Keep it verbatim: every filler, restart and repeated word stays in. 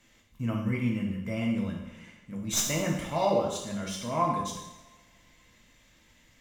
You know, I'm reading into Daniel, and you know, we stand tallest and are strongest